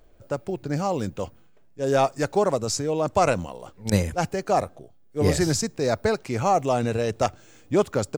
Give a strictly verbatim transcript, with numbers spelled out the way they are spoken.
tämä Putinin hallinto ja, ja, ja korvata se jollain paremmalla. Niin. Lähtee karkuun, jolloin yes. sinne sitten jää pelkkiä hardlinereita, jotka sitten